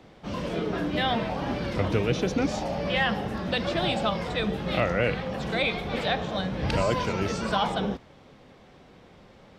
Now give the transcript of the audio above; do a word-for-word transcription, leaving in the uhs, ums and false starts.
No. Of deliciousness? Yeah. The chilies help too. All right. It's great. It's excellent. I like chilies. This is awesome.